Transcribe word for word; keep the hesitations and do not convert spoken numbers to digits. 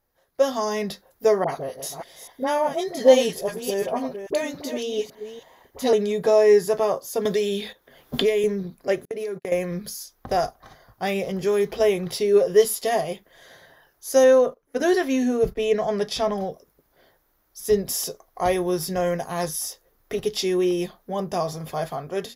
behind the rabbit. Now, in today's episode, I'm going to be telling you guys about some of the game, like video games that I enjoy playing to this day. So, for those of you who have been on the channel since I was known as Pikachu one thousand five hundred,